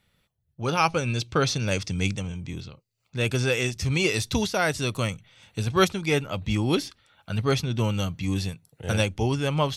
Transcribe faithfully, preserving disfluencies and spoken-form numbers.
what happened in this person's life to make them an abuser? Like, cause it, to me, it's two sides to the coin. It's the person who getting abused and the person who doing the abusing. Yeah. And like both of them have